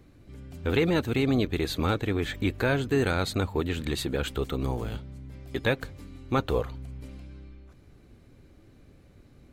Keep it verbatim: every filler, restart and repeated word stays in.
Время от времени пересматриваешь и каждый раз находишь для себя что-то новое. Итак, мотор.